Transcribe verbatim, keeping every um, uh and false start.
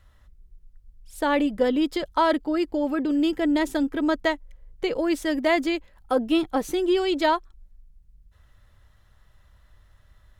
साढ़ी ग'ली च हर कोई कोविड उन्नी कन्नै संक्रमत ऐ ते होई सकदा ऐ जे अग्गें असें गी होई जाऽ।